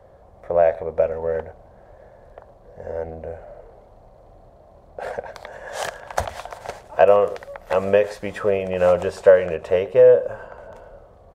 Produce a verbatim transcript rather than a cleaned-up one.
for lack of a better word. And I don't, I'm mixed between, you know, just starting to take it